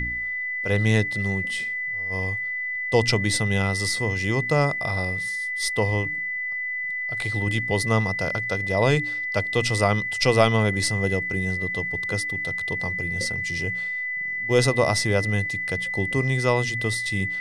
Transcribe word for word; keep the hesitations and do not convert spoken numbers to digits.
premietnúť to, čo by som ja zo svojho života a z toho, akých ľudí poznám a tak, a tak ďalej, tak to čo, zauj- to, čo zaujímavé by som vedel priniesť do toho podcastu, tak to tam prinesem. Čiže bude sa to asi viac menej týkať kultúrnych záležitostí,